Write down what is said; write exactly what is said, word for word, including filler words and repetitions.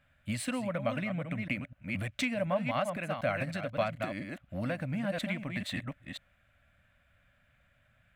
இஸ்ரோவோட மகளிர் மற்றும் டீம் வெற்றிகரமா மார்ஸ் கிரகத்தை அடைஞ்சதை பார்த்து உலகமே ஆச்சரியப்பட்டுச்சு.